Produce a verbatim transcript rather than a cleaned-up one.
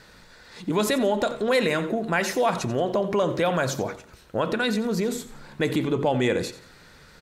E você monta um elenco mais forte, monta um plantel mais forte. Ontem nós vimos isso na equipe do Palmeiras.